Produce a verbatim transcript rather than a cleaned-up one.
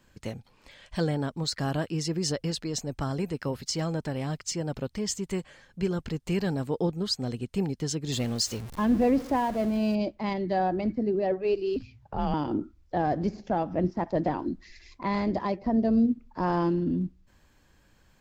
Helena Moskara изјави за Ес Би Ес Непали дека официјалната реакција на протестите била претерана во однос на легитимните загрижености. I'm very sad and, and uh, mentally we are really um, uh, disturbed and sat down. And I condemn um,